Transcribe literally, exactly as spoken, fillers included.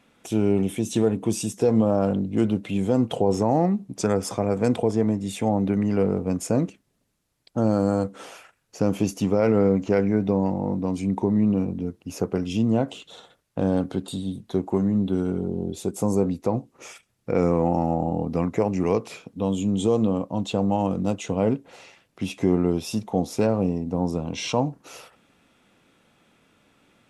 Euh, Le festival Écosystème a lieu depuis vingt-trois ans. Ça sera la vingt-troisième édition en deux mille vingt-cinq. Euh, c'est un festival euh, qui a lieu dans, dans une commune de- qui s'appelle Gignac, une petite commune de sept cents habitants, euh, en- dans le cœur du Lot, dans une zone entièrement naturelle, puisque le site concert est dans un champ.